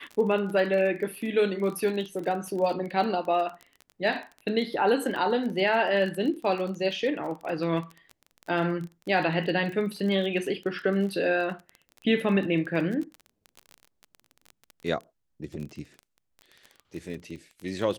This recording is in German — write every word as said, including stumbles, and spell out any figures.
wo man seine Gefühle und Emotionen nicht so ganz zuordnen kann. Aber ja, finde ich alles in allem sehr äh, sinnvoll und sehr schön auch. Also ähm, ja, da hätte dein fünfzehnjähriges Ich bestimmt äh, viel von mitnehmen können. Ja, definitiv. Definitiv. Wie schaut